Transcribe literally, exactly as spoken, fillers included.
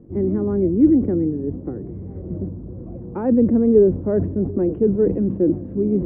And how long have you been coming to this park? I've been coming to this park since my kids were infants. We used